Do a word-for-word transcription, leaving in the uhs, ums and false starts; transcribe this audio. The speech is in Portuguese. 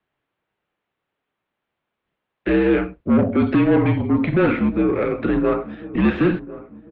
É, eu tenho um amigo meu que me ajuda a treinar. Ele sempre